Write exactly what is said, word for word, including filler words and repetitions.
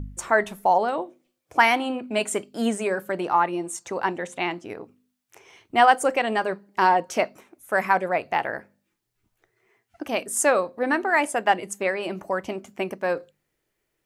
It's hard to follow. Planning makes it easier for the audience to understand you. Now let's look at another uh, tip for how to write better. Okay, so remember I said that it's very important to think about